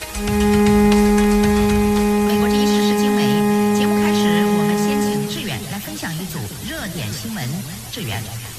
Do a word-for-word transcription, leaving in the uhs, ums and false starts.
美国第一时是经纬。节目开始，我们先请志远来分享一组热点新闻。志远。